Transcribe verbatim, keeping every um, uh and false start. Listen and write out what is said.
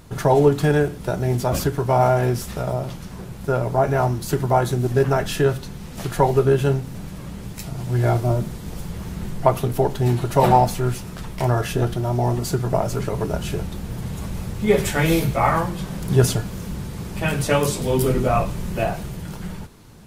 Patrol lieutenant. That means I supervise the, the right now I'm supervising the midnight shift patrol division. Uh, we have uh, approximately fourteen patrol officers on our shift, and I'm one of the supervisors over that shift. You have training in firearms? Yes, sir. Kind of tell us a little bit about that.